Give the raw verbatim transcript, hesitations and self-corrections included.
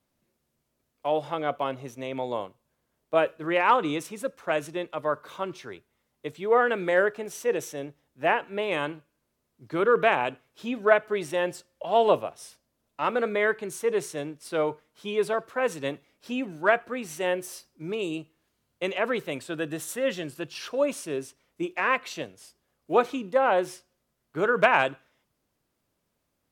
all hung up on his name alone. But the reality is he's the president of our country. If you are an American citizen, that man, good or bad, he represents all of us. I'm an American citizen, so he is our president. He represents me in everything. So the decisions, the choices, the actions, what he does, good or bad,